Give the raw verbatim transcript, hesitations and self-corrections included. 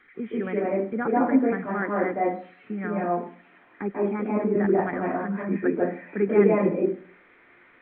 issue, and it, it often breaks my heart that, you know, I can't do that for my own country, but, but again, it's